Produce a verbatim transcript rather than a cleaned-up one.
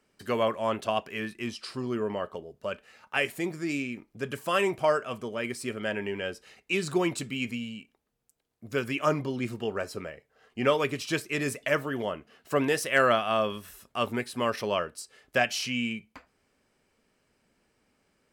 to go out on top is is truly remarkable. But I think the the defining part of the legacy of Amanda Nunes is going to be the the the unbelievable resume. You know, like it's just it is everyone from this era of of mixed martial arts that she